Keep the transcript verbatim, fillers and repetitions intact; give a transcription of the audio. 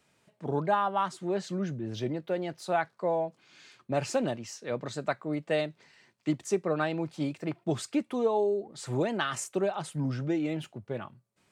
prodává svoje služby. Zřejmě to je něco jako mercenaries, jo, prostě takový ty typci pronajmutí, kteří poskytují svoje nástroje a služby jiným skupinám.